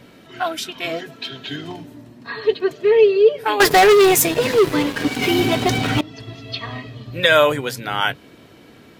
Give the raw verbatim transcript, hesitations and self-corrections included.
Oh, she did. Hard to do. It was very easy. Oh, it was very easy. Anyone could see that the prince was charming. No, he was not.